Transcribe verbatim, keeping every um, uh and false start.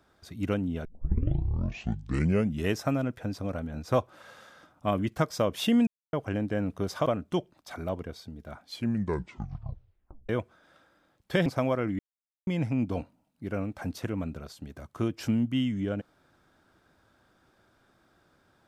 그래서 이런 이야기. 내년 예산안을 편성을 하면서 어, 위탁 사업 시민단체와 관련된 그 사업안을 뚝 잘라버렸습니다. 시민단체요. 퇴행 상활을 위한 시민행동이라는 단체를 만들었습니다. 그 준비위원회